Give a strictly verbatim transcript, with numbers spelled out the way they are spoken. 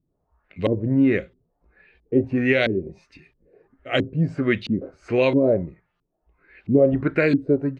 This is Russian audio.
вовне эти реальности, описывать их словами. Но они пытаются это